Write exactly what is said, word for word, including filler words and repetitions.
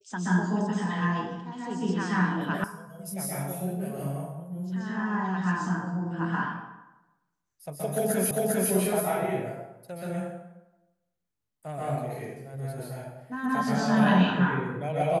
สังคมภาษาไทยแพทย์ศรีวิชาค่ะมีสังคมด้วยเหรอใช่ค่ะสังคมค่ะสังคมคือสังคมคือโซเชียลสตาดี้ใช่ไหมอ่าโอเคน่าจะใช่น่าจะใช่ค่ะแล้ว